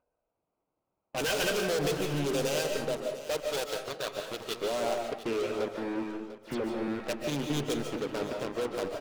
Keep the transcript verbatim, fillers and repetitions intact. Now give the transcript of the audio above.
อันนั้นอันนั้นเป็นโมเมนต์ที่ดีเลยนะเป็นแบบก็เจอตั้งแต่แบบเด็กๆว่าโอเคมันมันแฮปปี้ที่เป็นศิลปะประจำเรื่องการ